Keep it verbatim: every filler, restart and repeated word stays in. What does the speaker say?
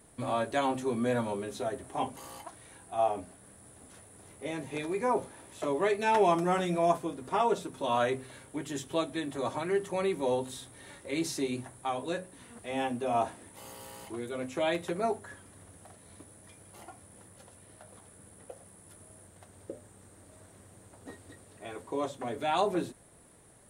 uh, down to a minimum inside the pump. Um, and here we go. So right now I'm running off of the power supply, which is plugged into one hundred twenty volts A C outlet, and uh, we're going to try to milk. And of course my valve is